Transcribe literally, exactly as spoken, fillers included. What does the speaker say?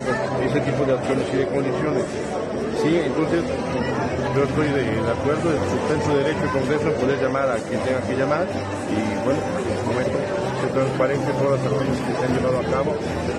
ese tipo de acciones y de condiciones. Sí, entonces yo estoy de, de acuerdo, está en su derecho el Congreso a poder llamar a quien tenga que llamar y bueno, en este momento se transparente todas las acciones que se han llevado a cabo.